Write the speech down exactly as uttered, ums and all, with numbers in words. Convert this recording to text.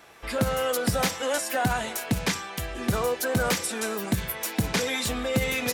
Colors of the sky and open up to the ways you made me.